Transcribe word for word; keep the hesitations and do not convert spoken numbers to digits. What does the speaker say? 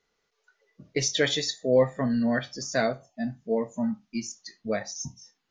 It stretches for from north to south and for from east to west.